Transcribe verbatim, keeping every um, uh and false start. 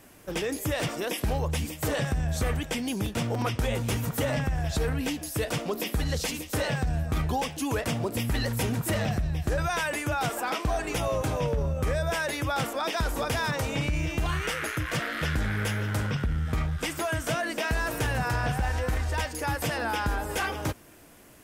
Yes, more keep tech. Sherry can me on my bed, he's tech. Sherry heap set, want to feel a sheet tech. Go through it, want to feel a tin tech. Everybody was somebody go. Everybody was swagger, swagger. This one is all the Galaxy and the recharge card sellers.